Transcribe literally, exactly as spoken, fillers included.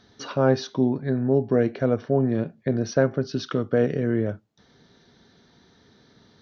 High School in Millbrae, California, in the San Francisco Bay Area.